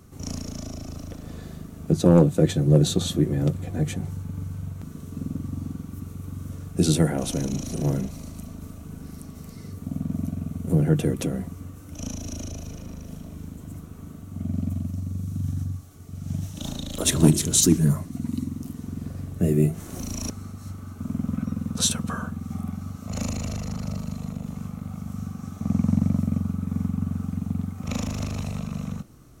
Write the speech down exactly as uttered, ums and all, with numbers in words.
It's all affection and love. It's so sweet, man. The connection. This is her house, man. It's the one. I'm in her territory. Let's go, lady's gonna sleep now. Maybe. Disturb her.